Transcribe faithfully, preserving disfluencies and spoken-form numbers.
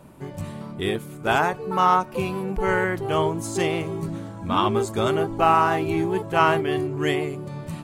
If that mockingbird don't sing, Mama's gonna buy you a diamond ring.